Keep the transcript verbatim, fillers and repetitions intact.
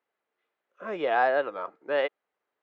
Uh, yeah, I, I don't know.